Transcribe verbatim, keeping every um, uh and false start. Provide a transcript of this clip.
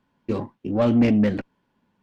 igualment ben